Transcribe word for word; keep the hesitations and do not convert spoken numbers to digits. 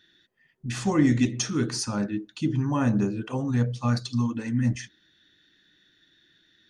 Before you get too excited, keep in mind that it only applies to low dimension.